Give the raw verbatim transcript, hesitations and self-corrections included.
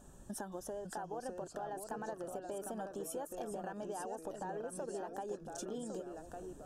En San José del Cabo reportó a las cámaras de C P S Noticias el derrame de agua potable sobre la calle Pichilingue.